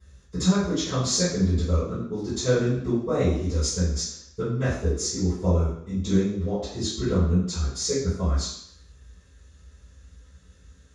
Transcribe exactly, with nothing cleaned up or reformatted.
The type which comes second in development will determine the way he does things, the methods he will follow in doing what his predominant type signifies.